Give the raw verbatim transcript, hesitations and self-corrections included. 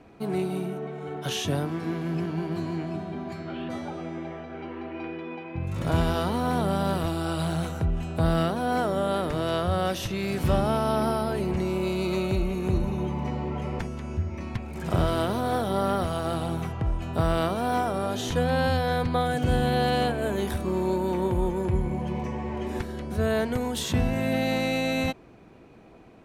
אני השם שיבייני השם עליכו ונושים